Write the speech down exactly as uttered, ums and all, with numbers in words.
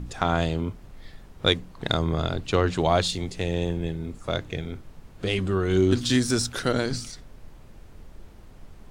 time, like um uh, George Washington and fucking Babe Ruth. Jesus Christ.